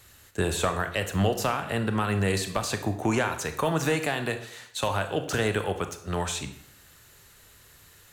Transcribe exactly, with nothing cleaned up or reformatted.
De zanger Ed Motta en de Malinees Baseku Kouyate. Komend weekende zal hij optreden op het Noordzee.